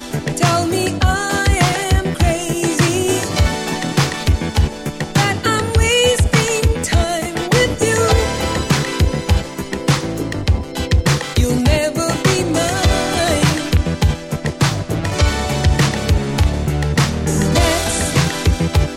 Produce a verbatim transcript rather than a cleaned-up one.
Tell me I am crazy, that I'm wasting time with you. You'll never be mine. Let's